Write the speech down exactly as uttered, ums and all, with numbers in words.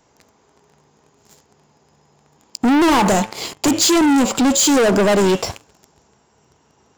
Не надо, ты чем мне включила, говорит.